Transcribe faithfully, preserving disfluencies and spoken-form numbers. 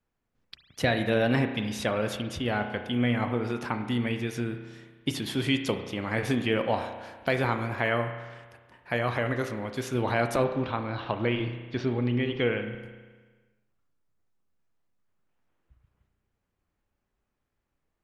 家里的那些比你小的亲戚啊、表弟妹啊，或者是堂弟妹，就是一起出去走街吗？还是你觉得哇，带着他们还要还要还要那个什么，就是我还要照顾他们，好累，就是我宁愿一个人。